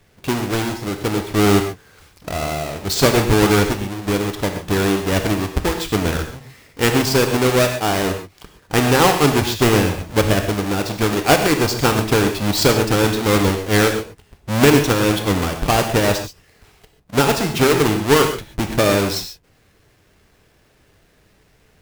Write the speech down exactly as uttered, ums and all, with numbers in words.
King's Wings that are coming through, uh, the southern border. I think the other one's called the Darien Gap, and he reports from there. And he said, you know what, I I now understand what happened in Nazi Germany. I've made this commentary to you several times in our little air, many times on my podcast. Nazi Germany worked because